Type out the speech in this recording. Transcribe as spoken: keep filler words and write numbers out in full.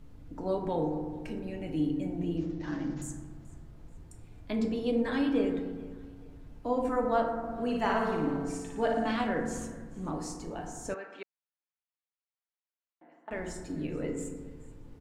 global community in these times, and to be united over what we value most, what matters most to us. So if you're, what matters to you is